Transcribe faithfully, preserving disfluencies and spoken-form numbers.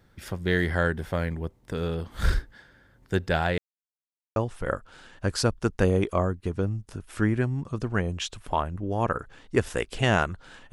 very hard to find what the the die welfare, except that they are given the freedom of the range to find water, if they can,